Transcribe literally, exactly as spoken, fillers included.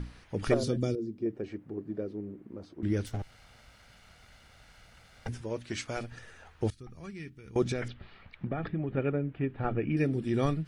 خب خیلی سال بعد از اینکه تشریف بردید از اون مسئولیت و اتفاقات کشور افتاد، آیه حجت برخی معتقدند که تغییر مدیران